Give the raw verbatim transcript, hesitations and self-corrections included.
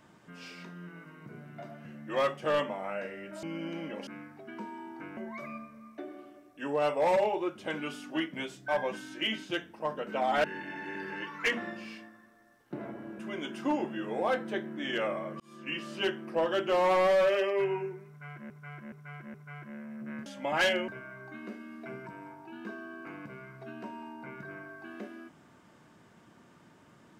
You have termites. You have all the tender sweetness of a seasick crocodile. Inch. Between the two of you, I take the uh, seasick crocodile. Smile.